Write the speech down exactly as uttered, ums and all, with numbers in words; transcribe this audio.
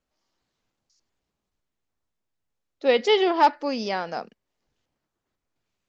对，这就是它不一样的。